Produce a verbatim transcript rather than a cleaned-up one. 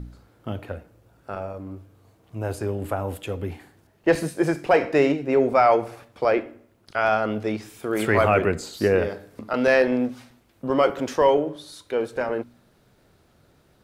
Okay. Um, and there's the all-valve jobby. Yes, this, this is plate D, the all-valve plate, and the three, three hybrids. hybrids yeah. yeah. And then remote controls goes down in